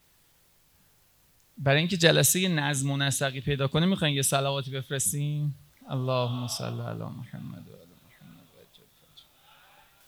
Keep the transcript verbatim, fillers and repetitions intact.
برای اینکه جلسه نظم و نسقی پیدا کنیم میخواین یه صلواتی بفرستیم؟ اللهم صل علی محمد و